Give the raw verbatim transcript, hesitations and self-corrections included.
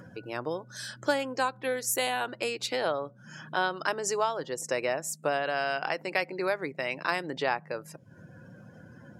Gamble, playing Doctor Sam H. Hill. Um, I'm a zoologist, I guess, but uh, I think I can do everything. I am the Jack of